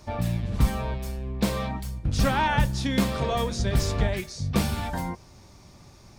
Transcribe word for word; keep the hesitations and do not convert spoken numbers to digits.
Tried to close its gates.